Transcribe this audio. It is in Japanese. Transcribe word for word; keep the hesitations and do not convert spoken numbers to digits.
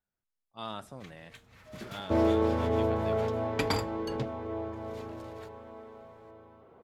ああ、そうね。ああ、そう、よかったよかった。